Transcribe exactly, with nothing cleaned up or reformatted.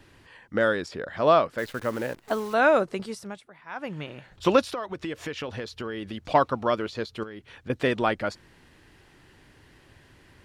Mary is here. Hello. Thanks for coming in. Hello. Thank you so much for having me. So let's start with the official history, the Parker Brothers history that they'd like us